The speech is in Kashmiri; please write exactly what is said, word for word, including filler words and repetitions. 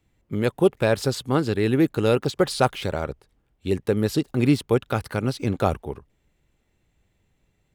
مےٚ کھوٚت پیرسس منٛز ریلوے کلرکس پیٹھ سخ شرارت ییٚلہ تٔمۍ مےٚ سۭتۍ انگریزی پٲٹھۍ کتھ کرنس انکار کوٚر۔